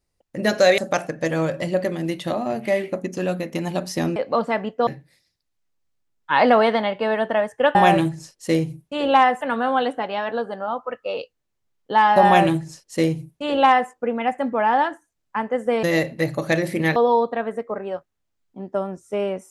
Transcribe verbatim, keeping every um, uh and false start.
No, todavía esa parte, pero es lo que me han dicho, oh, que hay un capítulo que tienes la opción. Eh, O sea, vi todo. Ay, lo voy a tener que ver otra vez. Creo que las- Buenos, sí, sí, las, no me molestaría verlos de nuevo porque son las, buenos, sí, sí, las primeras temporadas, antes de de, de escoger el final. todo otra vez de corrido. Entonces,